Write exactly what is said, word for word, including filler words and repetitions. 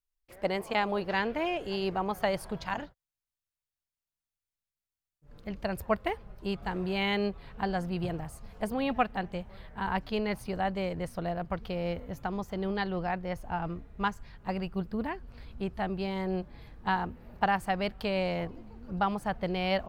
Experiencia muy grande y vamos a escuchar el transporte y también a las viviendas. Es muy importante uh, aquí en la ciudad de, de Soledad porque estamos en un lugar de um, más agricultura y también uh, para saber que vamos a tener